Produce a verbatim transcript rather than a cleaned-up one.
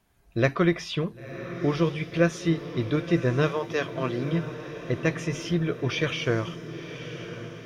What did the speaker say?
La collection, aujourd'hui classée et dotée d'un inventaire en ligne, est accessible aux chercheurs.